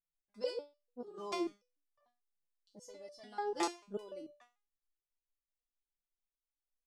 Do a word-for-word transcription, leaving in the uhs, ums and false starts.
will roll. இந்த side வச்சா வந்து rolling.